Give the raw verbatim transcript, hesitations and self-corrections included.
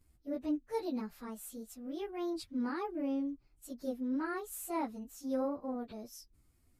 You have been good enough, I see, to rearrange my room to give my servants your orders.